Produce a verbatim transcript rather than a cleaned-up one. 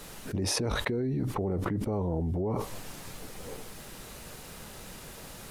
Les cercueils, pour la plupart en bois,